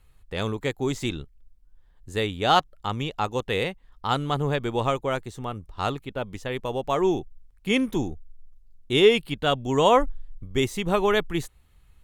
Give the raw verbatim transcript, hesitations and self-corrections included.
তেওঁলোকে কৈছিল যে ইয়াত আমি আগতে আন মানুহে ব্যৱহাৰ কৰা কিছুমান ভাল কিতাপ বিচাৰি পাব পাৰোঁ, কিন্তু এই কিতাপবোৰৰ বেছিভাগৰে পৃষ্ঠা